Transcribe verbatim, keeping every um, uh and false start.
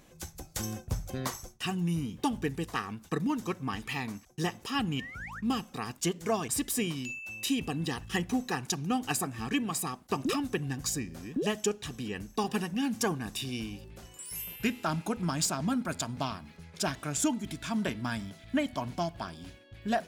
ทั้งนี้ต้องเป็นไปตามประมวลกฎหมายแพ่งและพาณิชย์มาตราเจ็ดร้อยสิบสี่ที่บัญญัติให้ผู้การจำนองอสังหาริมทรัพย์ต้องทำเป็นหนังสือและจดทะเบียนต่อพนักงานเจ้าหน้าที่ติดตามกฎหมายสามัญประจำบ้านจากกระทรวงยุติธรรมได้ใหม่ในตอนต่อไปและ